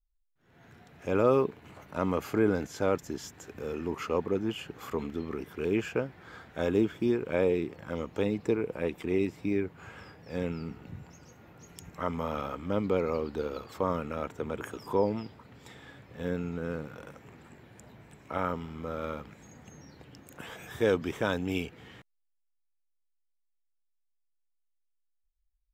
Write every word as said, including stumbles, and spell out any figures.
Hello, I'm a freelance artist, uh, Luke Shobradic from Dubrovnik, Croatia. I live here, I am a painter, I create here, and I'm a member of the Fine Art America dot com, and uh, I'm uh, have behind me